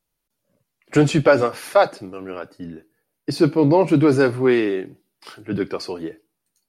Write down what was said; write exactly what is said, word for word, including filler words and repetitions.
Je ne suis pas un fat, murmura-t-il, et cependant je dois avouer… Le docteur souriait.